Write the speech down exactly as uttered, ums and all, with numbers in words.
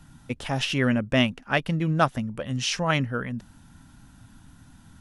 A cashier in a bank, I can do nothing but enshrine her in